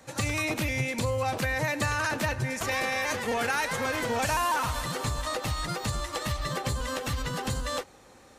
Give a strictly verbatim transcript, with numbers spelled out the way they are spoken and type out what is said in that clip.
मुआ पहना जत से घोड़ा छोड़ घोड़ा